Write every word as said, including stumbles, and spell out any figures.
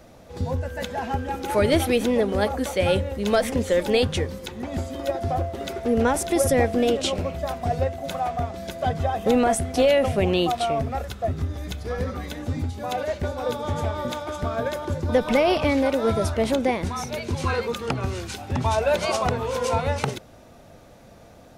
For this reason, the Moleku say, we must conserve nature. We must preserve nature. We must care for nature. The play ended with a special dance.